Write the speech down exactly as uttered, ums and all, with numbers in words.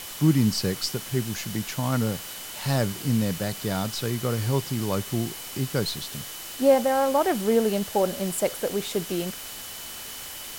good insects that people should be trying to have in their backyard so you've got a healthy local ecosystem. Yeah, there are a lot of really important insects that we should be